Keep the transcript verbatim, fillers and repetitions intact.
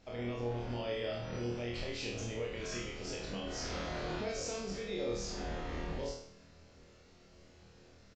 Having another one of my uh, little vacations, and you won't be able to see me for six months. Where's Sam's videos? What's